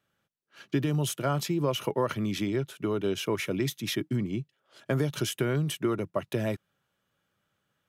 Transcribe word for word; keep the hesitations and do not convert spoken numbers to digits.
De demonstratie was georganiseerd door de Socialistische Unie en werd gesteund door de partij